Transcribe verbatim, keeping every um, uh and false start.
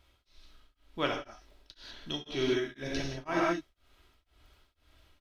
Voilà. Donc euh, la caméra est